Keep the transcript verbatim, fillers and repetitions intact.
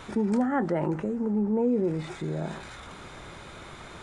Je moet niet nadenken, je moet niet mee willen sturen.